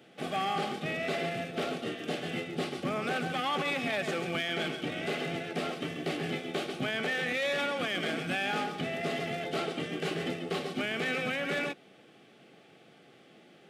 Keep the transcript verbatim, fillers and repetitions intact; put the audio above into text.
Woman for me has the women. Women here, women there. Women, women.